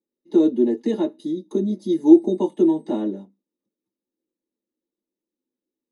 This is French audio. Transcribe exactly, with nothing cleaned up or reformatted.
Méthode de la thérapie cognitivo-comportementale.